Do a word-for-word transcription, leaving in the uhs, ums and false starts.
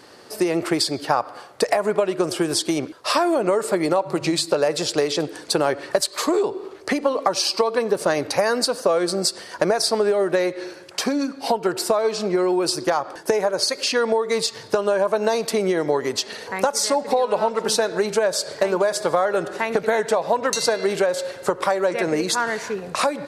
the increase in cap to everybody going through the scheme. How on earth have you not produced the legislation to now? It's cruel. People are struggling to find tens of thousands. I met somebody the other day, two hundred thousand euro is the gap. They had a six-year mortgage, they'll now have a nineteen-year mortgage. Thank That's so-called one hundred percent redress Thank in the west of Ireland Thank compared to one hundred percent redress for pyrite in the east. How